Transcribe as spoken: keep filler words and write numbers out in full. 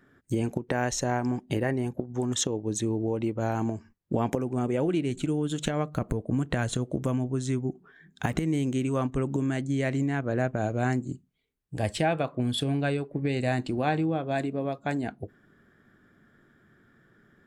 yenkutaasaamu era ne nkuvvuunusa obuzibu bw'olibaamu. Wampologoma bwe yawulira ekirowoozo kya Wakkapa okumutaasa okuva mu buzibu ate n'engeri Wampologoma gye yalina abalaba abangi nga kyava ku nsonga y'okubeera nti waaliwo abaali bawakanya